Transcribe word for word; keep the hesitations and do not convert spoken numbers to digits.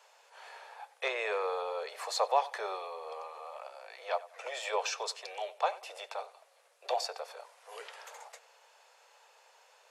Et euh, il faut savoir qu'il euh, y a plusieurs choses qui n'ont pas été dites dans cette affaire. Oui.